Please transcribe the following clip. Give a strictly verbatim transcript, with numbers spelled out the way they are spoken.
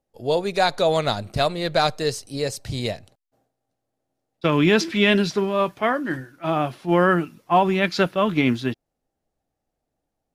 what we got going on? Tell me about this E S P N. So E S P N is the uh, partner uh, for all the X F L games this